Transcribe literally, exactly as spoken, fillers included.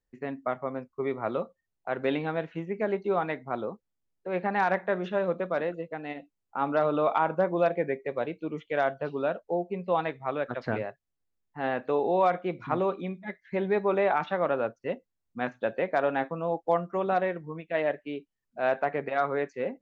Recent performance খুবই ভালো, আর বেলিংহামের ফিজিক্যালিটিও অনেক ভালো। তো এখানে আরেকটা বিষয় হতে পারে যেখানে আমরা হলো আর্ধা গুলারকে দেখতে পারি, তুরস্কের আর্ধা গুলার, ও কিন্তু অনেক ভালো একটা আচ্ছা। প্লেয়ার। হ্যাঁ, তো ও আর কি হুম, ভালো ইম্প্যাক্ট ফেলবে বলে আশা করা যাচ্ছে ম্যাচটাতে, কারণ এখনো কন্ট্রোলারের ভূমিকায় আর কি আহ, তাকে দেওয়া হয়েছে